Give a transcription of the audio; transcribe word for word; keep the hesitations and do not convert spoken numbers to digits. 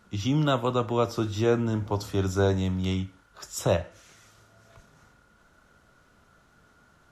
Zimna woda była codziennym potwierdzeniem jej „chcę”.